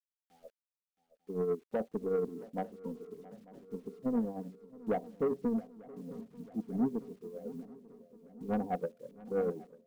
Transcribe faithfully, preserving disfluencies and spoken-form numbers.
for flexibility, microphones, depending on the application, you know, you keep the music with the right, you want to have a very